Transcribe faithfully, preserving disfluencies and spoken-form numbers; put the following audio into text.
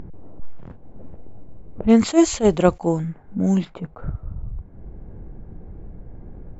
принцесса и дракон мультик